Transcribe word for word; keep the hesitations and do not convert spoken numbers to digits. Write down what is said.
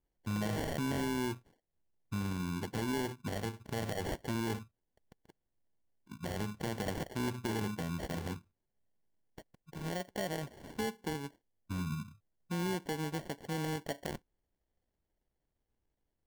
मैं बताइए barrister arresting barrister arresting period barrister ये तो मुझे पता नहीं पता